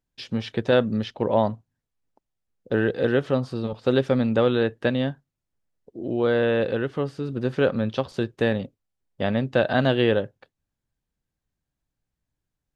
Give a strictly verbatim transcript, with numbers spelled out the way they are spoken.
مش مش كتاب، مش قرآن. الريفرنسز مختلفة من دولة للتانية، والريفرنسز بتفرق من شخص للتاني. يعني انت انا غيرك.